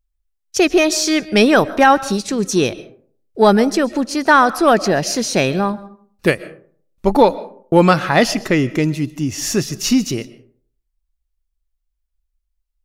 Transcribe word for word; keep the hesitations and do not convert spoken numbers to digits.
这篇诗没有标题注解，我们就不知道作者是谁咯。对，不过我们还是可以根据第四十七节